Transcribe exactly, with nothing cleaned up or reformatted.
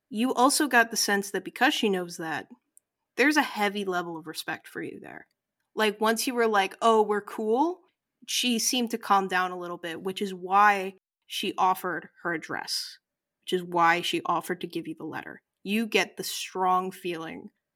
you also got the sense that because she knows that, there's a heavy level of respect for you there. Like, once you were like, oh, we're cool, she seemed to calm down a little bit, which is why she offered her address, which is why she offered to give you the letter. You get the strong feeling